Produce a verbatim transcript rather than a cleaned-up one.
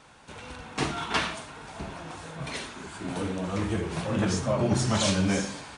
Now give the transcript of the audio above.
Oh, he's smashing the net.